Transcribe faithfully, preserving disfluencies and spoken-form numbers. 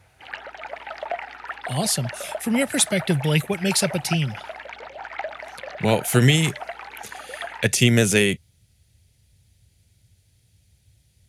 Awesome. From your perspective, Blake, what makes up a team? Well, for me, a team is a